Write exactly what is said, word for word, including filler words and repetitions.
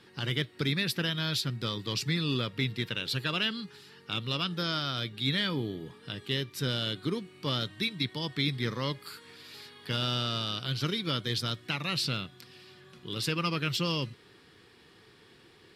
en aquest primer estrenes del dos mil vint-i-tres. Acabarem amb la banda Guineu, aquest grup d'indie pop i indie rock que ens arriba des de Terrassa. La seva nova cançó